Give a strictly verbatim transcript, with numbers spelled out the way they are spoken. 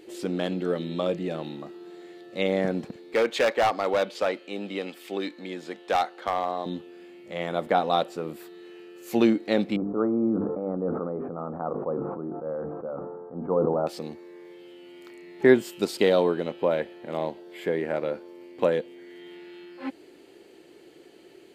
Cymendrammudium. And go check out my website, indian flute music dot com. And I've got lots of flute M P threes and information on how to play the flute there. So enjoy the lesson. Here's the scale we're going to play, and I'll show you how to play it.